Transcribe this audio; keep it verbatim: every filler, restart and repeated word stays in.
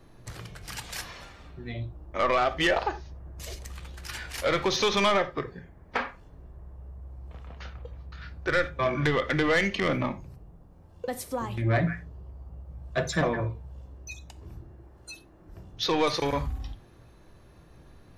नहीं और आप यार, अरे कुछ तो सुना रैपर के। तेरा डिवा, डिवाइन क्यों है नाम? Let's fly. डिवाइन? अच्छा हो। सोवा सोवा।